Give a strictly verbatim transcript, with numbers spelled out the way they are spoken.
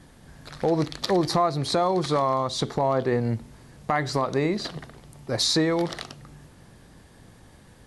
All the, all the tyres themselves are supplied in bags like these. They're sealed.